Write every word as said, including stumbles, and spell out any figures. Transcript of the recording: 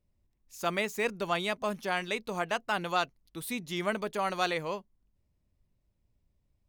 ਸਮੇਂ ਸਿਰ ਦਵਾਈਆਂ ਪਹੁੰਚਾਉਣ ਲਈ ਤੁਹਾਡਾ ਧੰਨਵਾਦ। ਤੁਸੀਂ ਜੀਵਨ ਬਚਾਉਣ ਵਾਲੇ ਹੋ।